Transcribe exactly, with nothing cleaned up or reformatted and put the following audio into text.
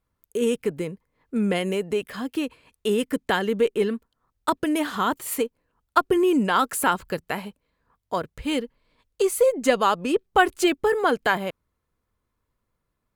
ایک دن میں نے دیکھا کہ ایک طالب علم اپنے ہاتھ سے اپنی ناک صاف کرتا ہے اور پھر اسے جوابی پرچے پر ملتا ہے۔